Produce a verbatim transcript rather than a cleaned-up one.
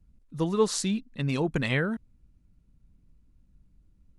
The little seat in the open air?